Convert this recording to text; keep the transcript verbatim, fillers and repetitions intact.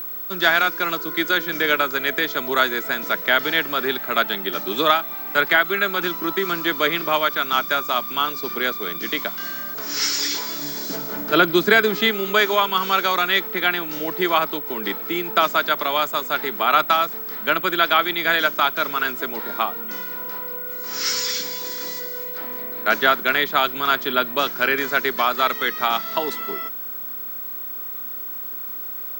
जाहिरात करणं चुकीचं. शिंदे गटाचे नेते शंभूराज देसाईंचा कॅबिनेटमधील खडाजंगीला दुजोरा. तर कॅबिनेटमधील कृती म्हणजे बहीण भावाच्या नात्याचा अपमान. सुप्रिया सुळेंची टीका. सलग दुसऱ्या दिवशी मुंबई गोवा महामार्गावर अनेक ठिकाणी मोठी वाहतूक कोंडी. तीन तासाच्या प्रवासासाठी बारा तास. गणपतीला गावी निघालेल्या चाकरमान्यांचे मोठे हाल. राज्यात गणेश आगमनाची लगबग. खरेदीसाठी बाजारपेठा हाऊसफुल.